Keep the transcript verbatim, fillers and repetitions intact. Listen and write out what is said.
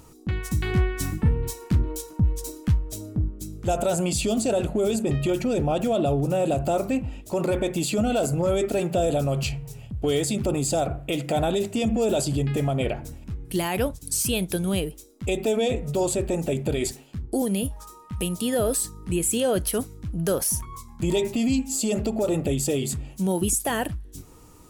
La transmisión será el jueves veintiocho de mayo a la una de la tarde, con repetición a las nueve y treinta de la noche. Puedes sintonizar el canal El Tiempo de la siguiente manera: Claro, ciento nueve, E T V doscientos setenta y tres, UNE veintidós dieciocho dos, DirecTV ciento cuarenta y seis, Movistar